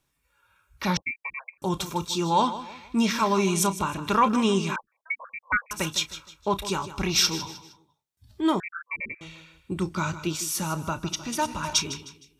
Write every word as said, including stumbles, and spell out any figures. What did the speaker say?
Každé odfotilo, nechalo jej zo pár drobných a späť, odkiaľ prišlo. No, dukáty sa babičke zapáčili.